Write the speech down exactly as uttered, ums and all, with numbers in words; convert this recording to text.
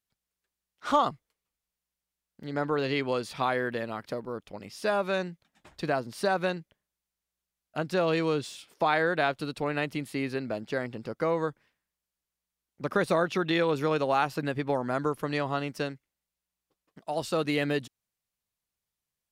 Huh. You remember that he was hired in October of twenty-seven, two thousand seven, until he was fired after the twenty nineteen season. Ben Cherington took over. The Chris Archer deal is really the last thing that people remember from Neil Huntington. Also, the image